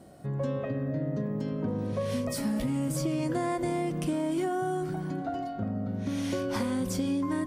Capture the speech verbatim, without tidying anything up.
저르진 않을게요. 하지만